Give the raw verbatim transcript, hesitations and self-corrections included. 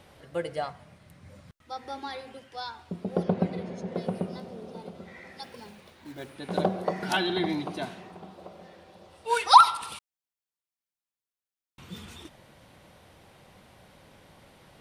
बढ़ जा बाबा मारी डुप्पा वो बड़े सिस्टर करना करो ना कमांड बेटे तेरा खाज लगी नीचा